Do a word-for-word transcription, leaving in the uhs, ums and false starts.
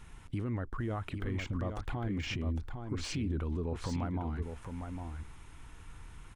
Even my preoccupation, Even my preoccupation about the time machine, the time receded, a little from my mind. From my mind.